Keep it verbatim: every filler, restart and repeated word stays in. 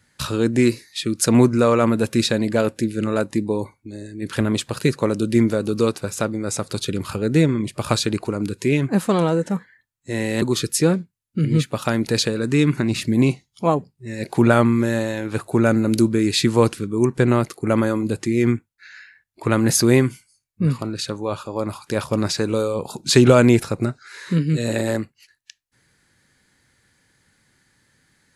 חרדי שהוא צמוד לעולם הדתי שאני גרתי ונולדתי בו מבחינה משפחתית, כל הדודים והדודות והסבים והסבתות שלי הם חרדים, המשפחה שלי כולם דתיים. איפה נולדת? גוש עציון, משפחה עם תשע ילדים, אני שמיני. וואו. כולם וכולן למדו בישיבות ובאולפנות, כולם היום דתיים, כולם נשואים. נכון לשבוע האחרון, אחותי האחרונה שהיא לא אני התחתנה.